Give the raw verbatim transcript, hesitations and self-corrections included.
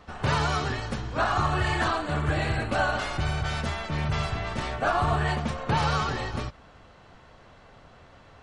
Rolling, rolling on the river. Rolling.